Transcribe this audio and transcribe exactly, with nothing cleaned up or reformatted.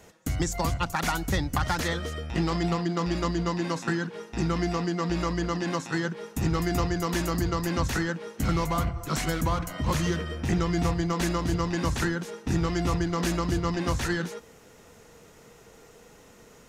Me skull hotter than ten pack of gel. Me no me no me no me no me no me no afraid. Me no me no me no me no me no me no afraid. Me no me no me no me no me no me no afraid. You know bad, you smell bad, COVID. Me no me no me no me no me no me no afraid. Me no me no me no me no me no me no afraid.